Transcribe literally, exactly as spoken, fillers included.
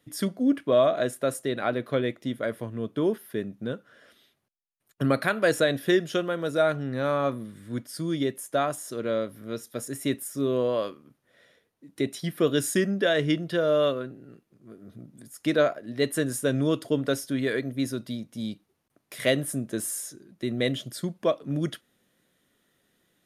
zu gut war, als dass den alle kollektiv einfach nur doof finden, ne? Und man kann bei seinen Filmen schon manchmal sagen, ja, wozu jetzt das? Oder was, was ist jetzt so der tiefere Sinn dahinter? Und es geht ja letztendlich dann nur darum, dass du hier irgendwie so die, die Grenzen des den Menschen zumut